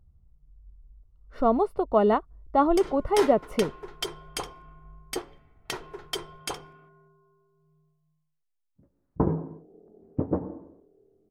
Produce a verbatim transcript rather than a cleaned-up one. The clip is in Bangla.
সমস্ত কলা তাহলে কোথায় যাচ্ছে?